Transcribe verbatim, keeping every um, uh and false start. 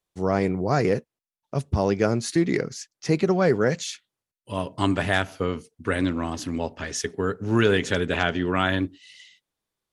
Ryan Wyatt of Polygon Studios. Take it away, Rich. Well, on behalf of Brandon Ross and Walt Piecyk, we're really excited to have you, Ryan.